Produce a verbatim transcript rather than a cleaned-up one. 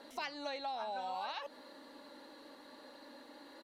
ฟันเลยหรอ